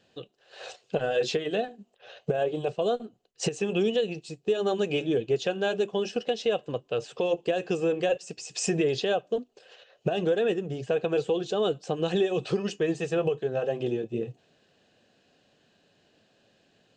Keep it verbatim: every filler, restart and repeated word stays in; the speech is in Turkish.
Eee, şeyle, Belgin'le falan sesimi duyunca ciddi anlamda geliyor. Geçenlerde konuşurken şey yaptım hatta. Skop gel kızım gel pisi pisi pisi diye şey yaptım. Ben göremedim bilgisayar kamerası olduğu için ama sandalyeye oturmuş benim sesime bakıyor nereden geliyor diye.